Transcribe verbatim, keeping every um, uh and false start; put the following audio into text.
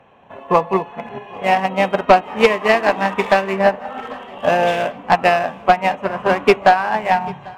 dua puluh. Ya hanya berbagi aja karena kita lihat eh, ada banyak saudara-saudara kita yang